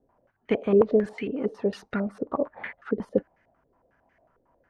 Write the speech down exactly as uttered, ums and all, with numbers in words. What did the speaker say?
The agency is responsible for the